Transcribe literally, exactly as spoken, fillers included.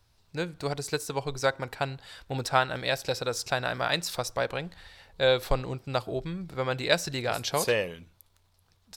ne, du hattest letzte Woche gesagt, man kann momentan einem Erstklässler das kleine eins mal eins Fass beibringen, äh, von unten nach oben, wenn man die erste Liga das anschaut. Zählen.